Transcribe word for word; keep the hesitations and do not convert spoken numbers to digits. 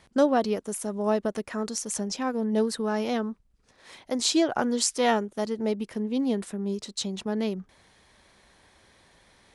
Nobody at the Savoy but the Countess de Santiago knows who I am, and she'll understand that it may be convenient for me to change my name.